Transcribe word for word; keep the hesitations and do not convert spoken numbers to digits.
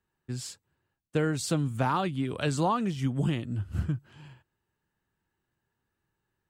there's some value as long as you win.